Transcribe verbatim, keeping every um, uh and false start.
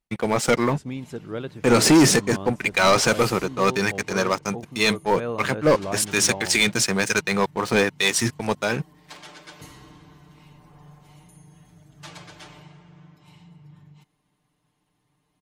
cómo hacerlo, pero sí sé que es complicado hacerlo, sobre todo tienes que tener bastante tiempo. Por ejemplo, este, sé que el siguiente semestre tengo curso de tesis como tal.